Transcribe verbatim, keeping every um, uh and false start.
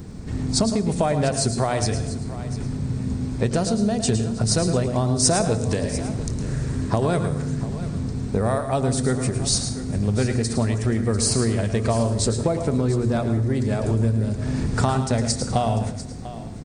Some people find that surprising. It doesn't mention assembling on the Sabbath day. However, there are other scriptures. In Leviticus twenty-three, verse three, I think all of us are quite familiar with that. We read that within the context of